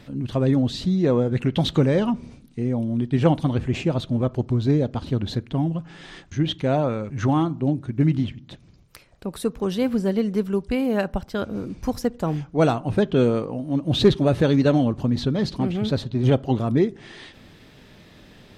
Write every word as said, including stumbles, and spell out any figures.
Nous travaillons aussi avec le temps scolaire. Et on est déjà en train de réfléchir à ce qu'on va proposer à partir de septembre jusqu'à euh, juin donc deux mille dix-huit. Donc ce projet, vous allez le développer à partir euh, pour septembre. Voilà, en fait, euh, on, on sait ce qu'on va faire évidemment dans le premier semestre, hein, mm-hmm. puisque ça c'était déjà programmé.